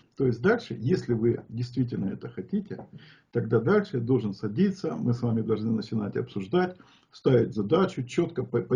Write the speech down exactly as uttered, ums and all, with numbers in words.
То есть дальше, если вы действительно это хотите, тогда дальше должен садиться, мы с вами должны начинать обсуждать, ставить задачу, четко